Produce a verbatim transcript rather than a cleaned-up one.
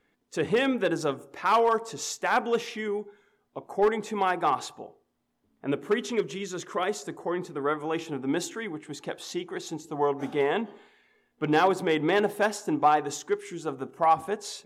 To him that is of power to establish you according to my gospel, and the preaching of Jesus Christ according to the revelation of the mystery, which was kept secret since the world began, but now is made manifest, and by the scriptures of the prophets